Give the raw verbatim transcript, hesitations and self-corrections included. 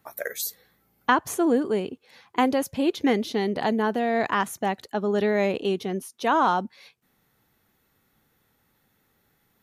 authors. Absolutely. And as Paige mentioned, another aspect of a literary agent's job